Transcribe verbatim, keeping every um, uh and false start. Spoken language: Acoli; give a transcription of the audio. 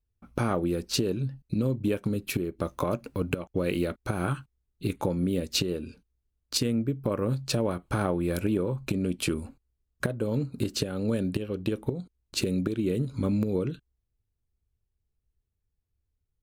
apar wiye acel nongo byek me cwer pa kot odok wa i apar i kom mia acel. Ceng bipoto cawa apar wiye aryo ki nucu. Ka dong i ceng angwen diko diko ceng bi ryeny ma muol